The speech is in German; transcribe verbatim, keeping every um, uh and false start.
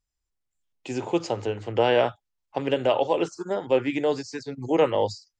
diese Kurzhanteln. Von daher haben wir dann da auch alles drin, weil wie genau sieht es jetzt mit dem Rudern aus?